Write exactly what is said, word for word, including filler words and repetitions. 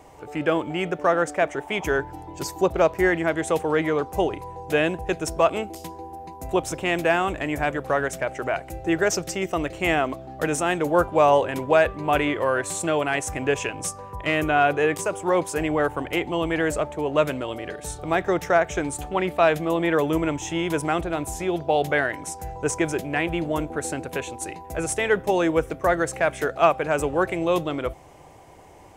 If you don't need the progress capture feature, just flip it up here and you have yourself a regular pulley. Then hit this button, flips the cam down, and you have your progress capture back. The aggressive teeth on the cam are designed to work well in wet, muddy, or snow and ice conditions. And uh, it accepts ropes anywhere from eight millimeters up to eleven millimeters. The Micro Traction's twenty-five millimeter aluminum sheave is mounted on sealed ball bearings. This gives it ninety-one percent efficiency. As a standard pulley with the progress capture up, it has a working load limit of